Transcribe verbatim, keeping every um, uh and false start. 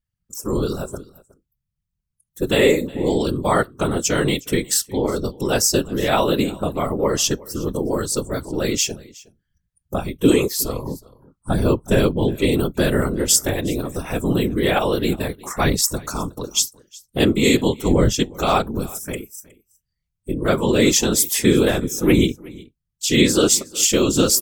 through eleven. Today, we'll embark on a journey to explore the blessed reality of our worship through the words of Revelation. By doing so, I hope that we'll gain a better understanding of the heavenly reality that Christ accomplished, and be able to worship God with faith. In Revelations two and three, Jesus shows us